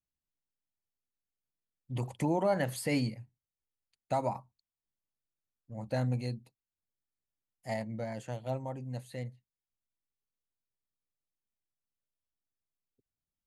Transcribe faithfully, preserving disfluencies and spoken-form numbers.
دكتورة نفسية. طبعا. مهتم جدا. آم، بقى شغال مريض نفساني.